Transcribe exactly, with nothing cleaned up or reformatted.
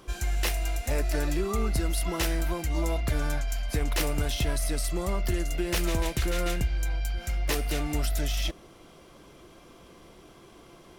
Это людям с моего блока, тем, кто на счастье смотрит в бинокль, потому что счастье